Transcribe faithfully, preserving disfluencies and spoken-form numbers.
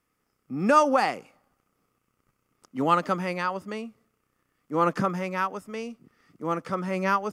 No way. You want to come hang out with me? You want to come hang out with me? You want to come hang out with